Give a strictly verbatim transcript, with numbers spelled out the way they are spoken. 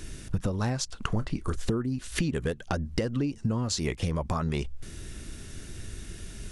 With the last twenty or thirty feet of it, a deadly nausea came upon me.